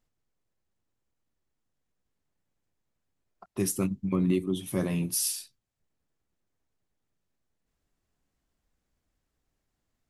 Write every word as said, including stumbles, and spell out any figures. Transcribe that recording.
testando com livros diferentes.